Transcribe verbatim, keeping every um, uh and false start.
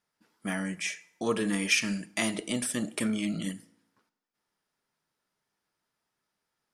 marriage, ordination, and infant communion.